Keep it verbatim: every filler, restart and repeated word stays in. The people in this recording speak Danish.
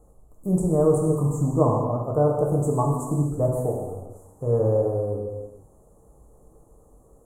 En ting er jo sådan en computer, og der, der findes jo mange forskellige platforme. Øh,